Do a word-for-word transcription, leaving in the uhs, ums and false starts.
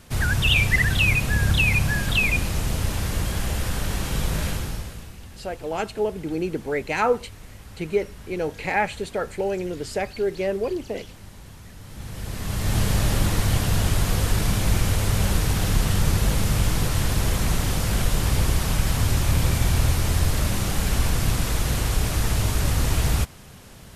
Psychological of it? Do we need to break out to get, you know, cash to start flowing into the sector again? What do you think?